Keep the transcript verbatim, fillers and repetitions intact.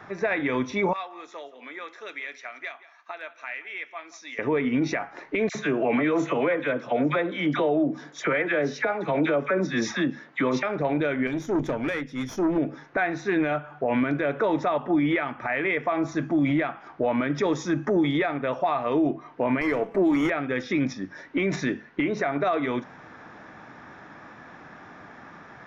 在有机化物的时候，我们又特别强调它的排列方式也会影响，因此我们有所谓的同分异构物，所谓的相同的分子式有相同的元素种类及数目，但是呢，我们的构造不一样，排列方式不一样，我们就是不一样的化合物，我们有不一样的性质，因此影响到有